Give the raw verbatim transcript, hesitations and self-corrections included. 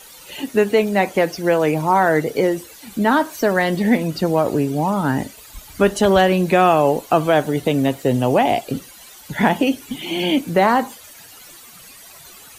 the thing that gets really hard is not surrendering to what we want, but to letting go of everything that's in the way, right? That's